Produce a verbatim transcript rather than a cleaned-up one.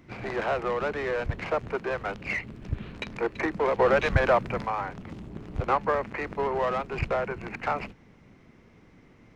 He has already an accepted image. The people have already made up their mind. The number of people who are undecided is constant.